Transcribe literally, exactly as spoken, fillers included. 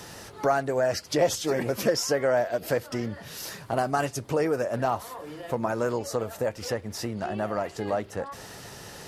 Brando-esque gesturing with this cigarette at fifteen, and I managed to play with it enough for my little sort of thirty second scene that I never actually liked it.